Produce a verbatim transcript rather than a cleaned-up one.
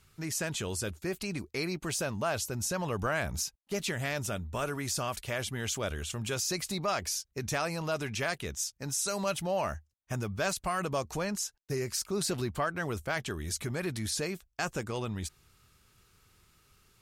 Essentials at fifty to eighty percent less than similar brands. Get your hands on buttery soft cashmere sweaters from just sixty bucks, Italian leather jackets, and so much more. And the best part about Quince, they exclusively partner with factories committed to safe, ethical, and responsible